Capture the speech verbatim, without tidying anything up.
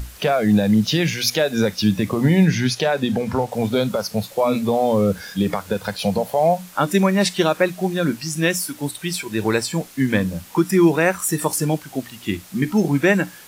qu'à une amitié, jusqu'à des activités communes, jusqu'à des bons plans qu'on se donne parce qu'on se croise dans euh, les parcs d'attractions d'enfants. Un témoignage qui rappelle combien le business se construit sur des relations humaines. Côté horaire, c'est forcément plus compliqué. Mais pour Ruben,